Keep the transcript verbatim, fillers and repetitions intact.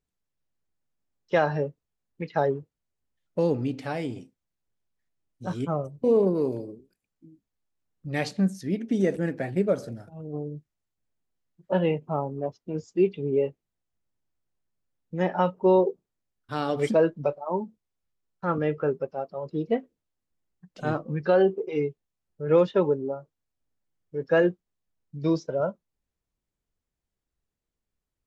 क्या है? मिठाई। ओ मिठाई। ये हाँ। तो नेशनल स्वीट भी है, तो मैंने पहली बार सुना। हम्म, अरे हाँ, नेशनल स्वीट भी है। मैं आपको हाँ ऑप्शन। विकल्प बताऊं? हाँ, मैं विकल्प बताता हूँ, ठीक है। अ, ठीक। विकल्प ए, रसगुल्ला। विकल्प दूसरा,